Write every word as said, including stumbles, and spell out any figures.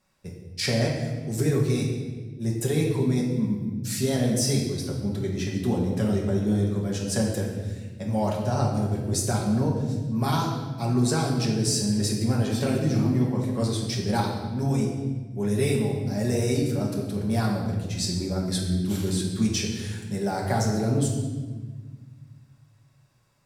E c'è, ovvero che le tre come, mhmm, fiera in sé, questa appunto che dicevi tu all'interno dei padiglioni del Convention Center è morta, almeno per quest'anno, ma a Los Angeles nelle settimane centrali di giugno qualche cosa succederà. Noi voleremo a L A, fra l'altro torniamo, per chi ci seguiva anche su YouTube e su Twitch, nella casa dell'anno scorso.